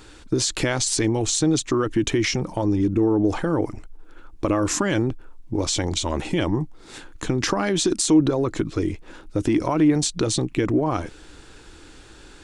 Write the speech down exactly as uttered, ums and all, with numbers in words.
This casts a most sinister reputation on the adorable heroine, but our friend, blessings on him, contrives it so delicately that the audience doesn't get why.